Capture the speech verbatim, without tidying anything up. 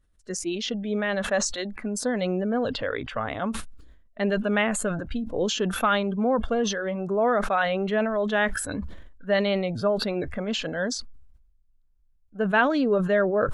ecstasy should be manifested concerning the military triumph, and that the mass of the people should find more pleasure in glorifying General Jackson than in exalting the commissioners. The value of their work